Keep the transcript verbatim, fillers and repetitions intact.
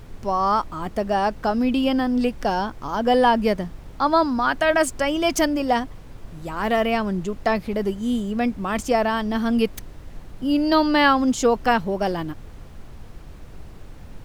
ಪಾ ಆತಗ ಕಮಿಡಿಯನ್ ಅನ್ಲಿಕ್ಕ ಆಗಲ್ಲಾಗ್ಯದ. ಅವಾ ಮಾತಾಡ ಸ್ಟೈಲೇ ಛಂದಿಲ್ಲ. ಯಾರರೇ ಅವನ್ ಜುಟ್ಟಾಗ್ ಹಿಡದ್ ಈ ಈವೆಂಟ್ ಮಾಡ್ಸ್ಯಾರ ಅನ್ನಹಂಗಿತ್. ಇನ್ನೊಮ್ಮೆ ಅವನ್ ಷೋಕ್ಕ ಹೋಗಲ್ಲ ನಾ.